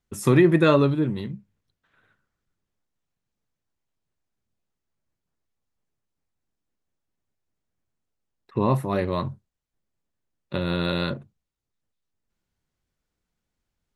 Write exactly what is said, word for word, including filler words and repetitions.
Soruyu bir daha alabilir miyim? Tuhaf hayvan. Ee,